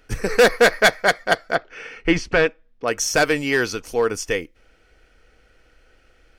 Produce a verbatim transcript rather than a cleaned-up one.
He spent like seven years at Florida State.